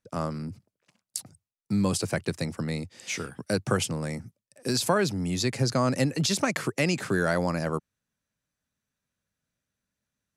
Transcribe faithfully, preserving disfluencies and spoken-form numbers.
um, most effective thing for me. Sure. Uh, personally. As far as music has gone, and just my any career I want to ever